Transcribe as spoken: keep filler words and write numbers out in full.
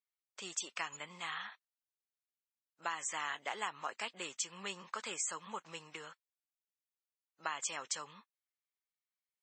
thì chị càng nấn ná. Bà già đã làm mọi cách để chứng minh có thể sống một mình được. Bà trèo trống.